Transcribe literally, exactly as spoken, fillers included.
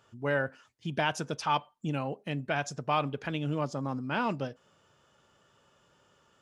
where he bats at the top, you know, and bats at the bottom, depending on who was on, on the mound. But